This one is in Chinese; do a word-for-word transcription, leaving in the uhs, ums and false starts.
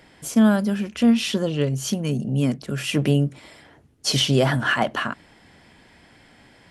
亲了就是真实的人性的一面，就士兵其实也很害怕。